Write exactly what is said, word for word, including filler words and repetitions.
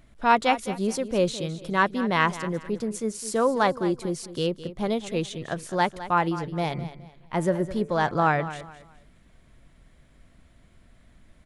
Projects of usurpation cannot be masked under pretenses so likely to escape the penetration of select bodies of men, as of the people at large.